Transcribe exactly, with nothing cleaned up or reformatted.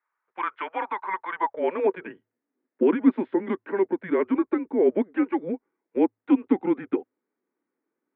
ଉପରେ ଜବରଦଖଲ କରିବାକୁ ଅନୁମତି ଦେଇ ପରିବେଶ ସଂରକ୍ଷଣ ପ୍ରତି ରାଜନେତାଙ୍କ ଅବଜ୍ଞା ଯୋଗୁଁ ଅତ୍ୟନ୍ତ କ୍ରୋଧିତ।